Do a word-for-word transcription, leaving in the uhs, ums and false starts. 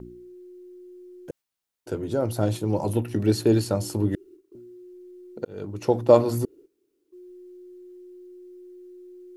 Tabii canım, sen şimdi bu azot gübresi verirsen sıvı gü- e, bu çok daha hızlı